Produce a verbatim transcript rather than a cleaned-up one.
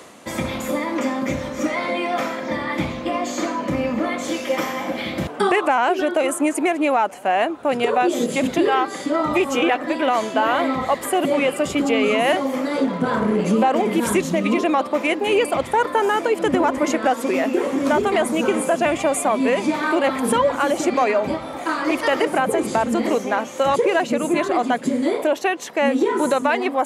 Bywa, że to jest niezmiernie łatwe, ponieważ dziewczyna widzi, jak wygląda, obserwuje, co się dzieje, warunki fizyczne widzi, że ma odpowiednie, jest otwarta na to i wtedy łatwo się pracuje. Natomiast niekiedy zdarzają się osoby, które chcą, ale się boją. I wtedy praca jest bardzo trudna. To opiera się również o tak troszeczkę budowanie własnego